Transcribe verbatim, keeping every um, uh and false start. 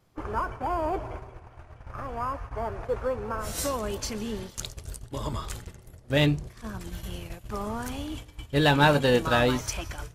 Not bad. I asked them to bring my boy to me. Mama. Ven. Come here, boy. Es la madre de Travis.